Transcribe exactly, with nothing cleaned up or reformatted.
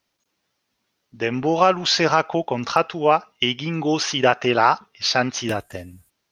Denbora luzerako kontratua egingo zidatela esan zidaten.